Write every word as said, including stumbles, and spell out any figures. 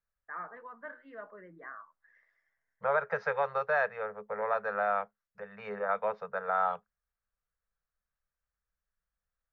No, sai quando arriva, poi vediamo. Ma perché secondo te arriva quello là della, dell'I- della cosa della